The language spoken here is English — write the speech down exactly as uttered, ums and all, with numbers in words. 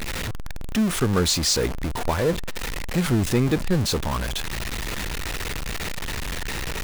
Do for mercy's sake be quiet. Everything depends upon it."